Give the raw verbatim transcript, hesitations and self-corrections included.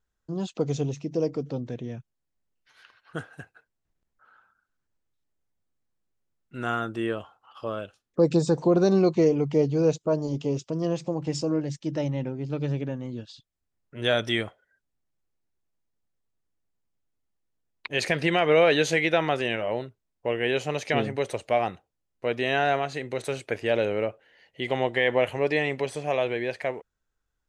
No es para que se les quite la tontería. Nah, tío, joder. Para que se acuerden lo que, lo que ayuda a España y que España no es como que solo les quita dinero, que es lo que se creen ellos. Ya, tío. Es que encima, bro, ellos se quitan más dinero aún. Porque ellos son los que más Sí. impuestos pagan. Porque tienen además impuestos especiales, bro. Y como que, por ejemplo, tienen impuestos a las bebidas carbo-